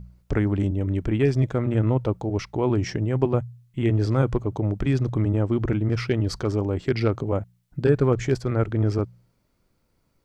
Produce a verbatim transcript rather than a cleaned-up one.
проявлением неприязни ко мне, но такого шквала еще не было, и я не знаю, по какому признаку меня выбрали мишенью», — сказала Ахеджакова. «Да это в общественной организации